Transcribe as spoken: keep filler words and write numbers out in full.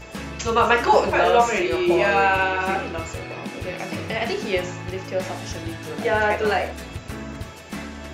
No, but Michael quite long already. Yeah. He loves Singapore. Okay, okay. And I think he has lived here sufficiently to like, yeah, to like